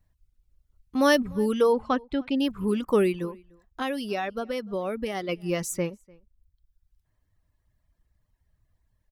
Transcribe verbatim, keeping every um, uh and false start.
মই ভুল ঔষধটো কিনি ভুল কৰিলোঁ আৰু ইয়াৰ বাবে বৰ বেয়া লাগি আছে।